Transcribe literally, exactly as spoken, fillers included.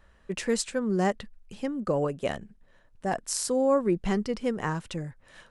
Sir Tristram let him go again. That sore repented him after,